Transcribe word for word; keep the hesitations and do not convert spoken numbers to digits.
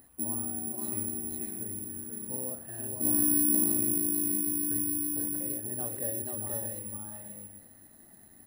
One, two, three, four, and one, two, two, three, four. Okay, and then I was going into my